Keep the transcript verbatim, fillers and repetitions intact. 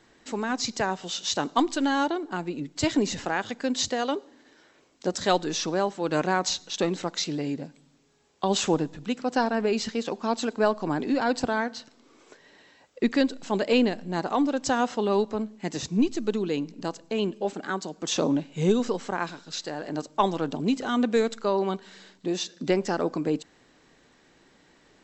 informatietafels staan ambtenaren aan wie u technische vragen kunt stellen. Dat geldt dus zowel voor de raadssteunfractieleden als voor het publiek wat daar aanwezig is. Ook hartelijk welkom aan u uiteraard. U kunt van de ene naar de andere tafel lopen. Het is niet de bedoeling dat één of een aantal personen heel veel vragen gaan stellen en dat anderen dan niet aan de beurt komen. Dus denk daar ook een beetje